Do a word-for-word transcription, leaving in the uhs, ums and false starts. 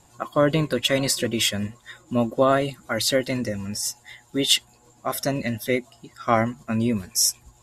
According to Chinese tradition, mogwai are certain demons, which often inflict harm on humans.